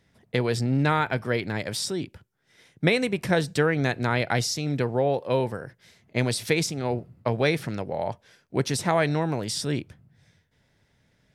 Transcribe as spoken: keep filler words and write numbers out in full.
It was not a great night of sleep, mainly because during that night I seemed to roll over and was facing a- away from the wall, which is how I normally sleep.